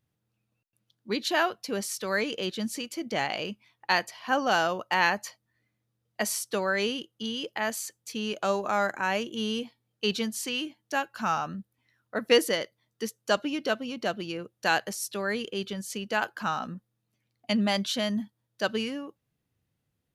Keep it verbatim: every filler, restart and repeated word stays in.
Reach out to a story agency today at hello at a story, E S T O R I E, agency dot com, or visit w w w dot a story agency dot com and mention W